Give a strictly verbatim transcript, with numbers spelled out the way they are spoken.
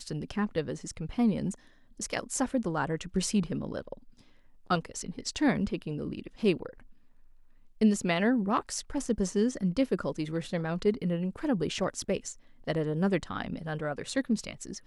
and the captive as his companions, the scout suffered the latter to precede him a little, Uncas in his turn taking the lead of Heyward. In this manner, rocks, precipices, and difficulties were surmounted in an incredibly short space that at another time and under other circumstances